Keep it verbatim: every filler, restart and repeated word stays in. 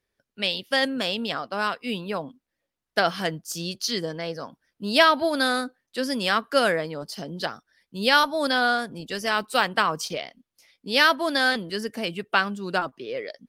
每分每秒都要运用的很极致的那种。你要不呢，就是你要个人有成长；你要不呢，你就是要赚到钱；你要不呢，你就是可以去帮助到别人。